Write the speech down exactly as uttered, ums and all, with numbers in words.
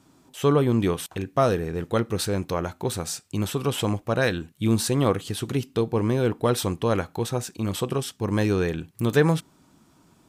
Solo hay un Dios, el Padre, del cual proceden todas las cosas, y nosotros somos para Él, y un Señor, Jesucristo, por medio del cual son todas las cosas, y nosotros por medio de Él. Notemos